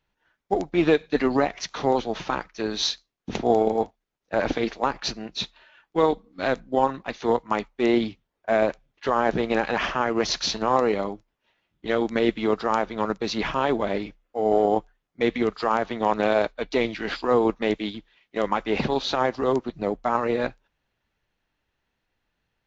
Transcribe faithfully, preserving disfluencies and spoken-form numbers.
What would be the, the direct causal factors for uh, a fatal accident? Well, uh, one I thought might be uh, driving in a, in a high-risk scenario. You know, maybe you're driving on a busy highway, or maybe you're driving on a, a dangerous road. Maybe, you know, it might be a hillside road with no barrier.